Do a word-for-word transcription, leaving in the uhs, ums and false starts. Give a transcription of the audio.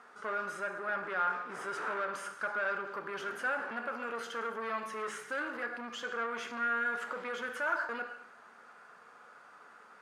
zespołem z Zagłębia i zespołem z K P R u Kobierzyce. Na pewno rozczarowujący jest styl, w jakim przegrałyśmy w Kobierzycach.